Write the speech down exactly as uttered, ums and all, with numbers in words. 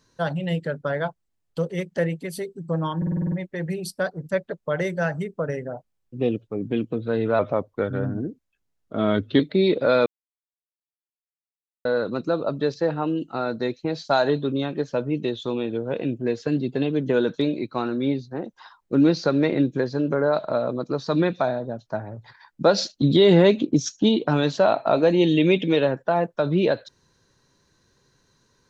ही नहीं कर पाएगा, तो एक तरीके से इकोनॉमी पे भी इसका इफेक्ट पड़ेगा ही पड़ेगा। बिल्कुल बिल्कुल सही बात आप कर रहे हम्म। हैं। अ, क्योंकि अ, अ, मतलब अब जैसे हम अ, देखें सारी दुनिया के सभी देशों में जो है इन्फ्लेशन, जितने भी डेवलपिंग इकोनॉमीज हैं उनमें सब में इन्फ्लेशन बड़ा अ, मतलब सब में पाया जाता है। बस ये है कि इसकी हमेशा अगर ये लिमिट में रहता है तभी अच्छा